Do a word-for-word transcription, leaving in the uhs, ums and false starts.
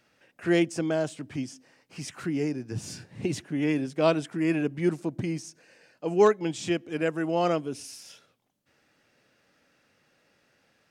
creates a masterpiece. He's created us. He's created us. God has created a beautiful piece of workmanship in every one of us.